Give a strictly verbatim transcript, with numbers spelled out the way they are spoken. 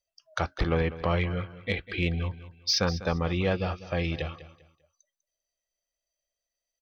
Castelo de Paiva, Espino, Santa María da Feira.